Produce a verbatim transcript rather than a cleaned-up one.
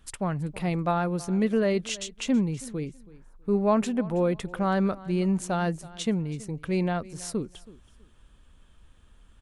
The first one who came by was a middle-aged chimney sweep, who wanted a boy to climb up the insides of chimneys and clean out the soot.